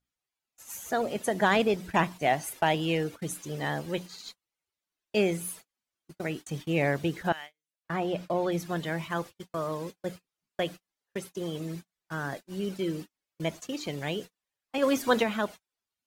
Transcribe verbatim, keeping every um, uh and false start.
So it's a guided practice by you, Christina, which is great to hear, because I always wonder how people, like, like Christine, uh, you do meditation, right? I always wonder how